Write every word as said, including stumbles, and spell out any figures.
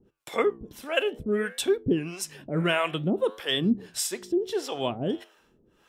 Poop threaded through two pins around another pin six inches away.